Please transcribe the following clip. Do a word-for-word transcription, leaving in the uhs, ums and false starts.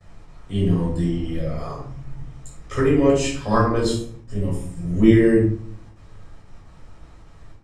you know, the uh, pretty much harmless, you know, weird